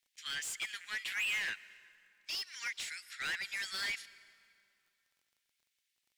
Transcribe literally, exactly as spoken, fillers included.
Plus, in the One Tree app. Need more true crime in your life?